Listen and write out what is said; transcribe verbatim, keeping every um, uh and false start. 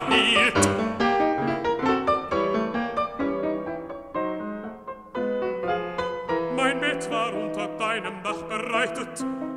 Mein Bett war unter deinem Dach bereitet,